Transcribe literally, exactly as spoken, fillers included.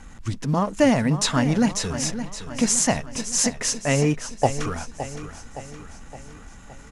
Read the mark there in tiny letters. Cassette six A Opera.